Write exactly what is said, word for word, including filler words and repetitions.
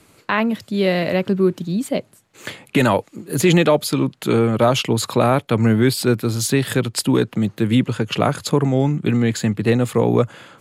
eigentlich die regelblutige einsetzt? Genau. Es ist nicht absolut äh, restlos geklärt, aber wir wissen, dass es sicher zu tun hat mit den weiblichen Geschlechtshormonen, weil wir sehen bei den Frauen,